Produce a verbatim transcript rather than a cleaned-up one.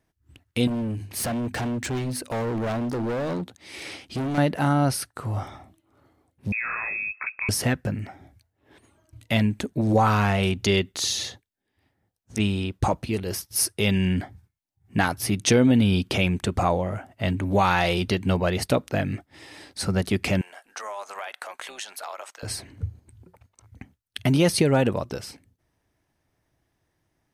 in some countries all around the world. You might ask, what does happen? And why did the populists in Nazi Germany came to power? And why did nobody stop them? So that you can draw the right conclusions out of this. And yes, you're right about this.